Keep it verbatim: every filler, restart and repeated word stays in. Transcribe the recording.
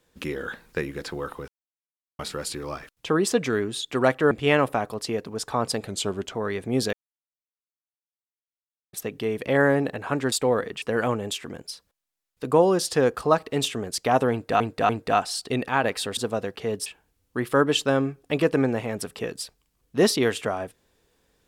gear that you get to work with the rest of your life. Teresa Drews, director and piano faculty at the Wisconsin Conservatory of Music, that gave Aaron and Hundred Storage their own instruments. The goal is to collect instruments gathering dust in attics or of other kids, refurbish them, and get them in the hands of kids. This year's drive